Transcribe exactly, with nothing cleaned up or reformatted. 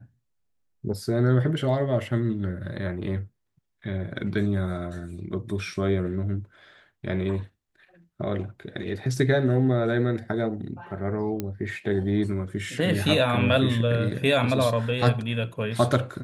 بس انا ما بحبش العربي عشان آه، يعني ايه، آه، الدنيا بتبوظ شويه منهم. يعني ايه، هقول لك، يعني تحس كده ان هم دايما حاجه مكرره ومفيش تجديد ومفيش في اي في حبكه ومفيش اعمال اي في اعمال قصص. عربيه حتى جديده حتى كويس.